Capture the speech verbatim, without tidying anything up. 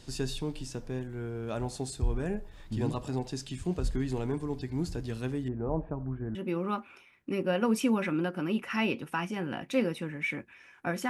association qui s'appelle euh, Alençon se rebelle, qui viendra présenter ce qu'ils font parce qu'eux ils ont la même volonté que nous, c'est-à-dire réveiller l'ordre, faire bouger. 就比如说那个漏气或什么的，可能一开也就发现了，这个确实是。而像